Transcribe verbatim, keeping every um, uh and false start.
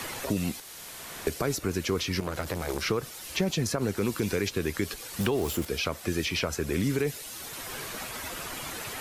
cu paisprezece ori și jumătate mai ușor, ceea ce înseamnă că nu cântărește decât două sute șaptezeci și șase de livre